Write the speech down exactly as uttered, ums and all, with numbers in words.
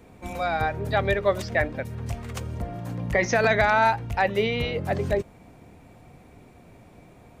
जा मेरे को अभी स्कैन कर। कैसा लगा अली? अली